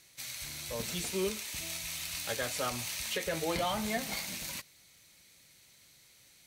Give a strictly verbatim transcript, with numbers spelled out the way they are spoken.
So a teaspoon. I got some chicken bouillon here.